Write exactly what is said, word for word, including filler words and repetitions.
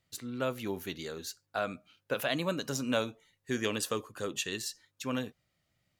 love your videos. Um, but for anyone that doesn't know who the Honest Vocal Coach is, do you want to